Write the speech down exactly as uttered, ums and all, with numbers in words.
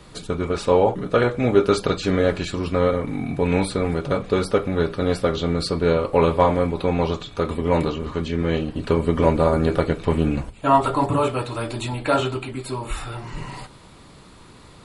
wtedy wesoło. Tak jak mówię, też tracimy jakieś różne bonusy, mówię, tak? To jest tak, mówię, to nie jest tak, że my sobie olewamy, bo to może tak wygląda, że wychodzimy i, i to wygląda nie tak, jak powinno. Ja mam taką prośbę tutaj do dziennikarzy, do kibiców.